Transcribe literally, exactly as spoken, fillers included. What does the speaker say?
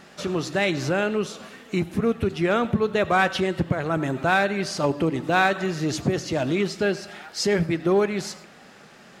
Últimos dez anos e fruto de amplo debate entre parlamentares, autoridades, especialistas, servidores